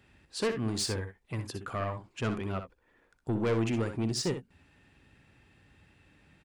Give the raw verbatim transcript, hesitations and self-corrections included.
"Certainly, sir," answered Carl, jumping up. "Where would you like me to sit?"